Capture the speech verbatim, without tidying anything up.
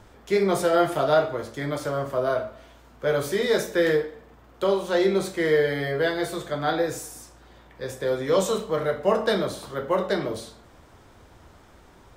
¿Quién no se va a enfadar? Pues, ¿quién no se va a enfadar? Pero sí, este, todos ahí los que vean esos canales este, odiosos, pues repórtenlos, repórtenlos.